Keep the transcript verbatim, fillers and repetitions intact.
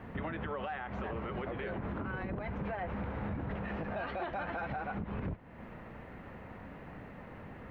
You wanted to relax a little bit. What did okay. you do? I went to bed.